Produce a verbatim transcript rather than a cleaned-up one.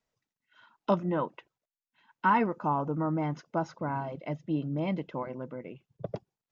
Of note, I recall the Murmansk bus ride as being mandatory liberty.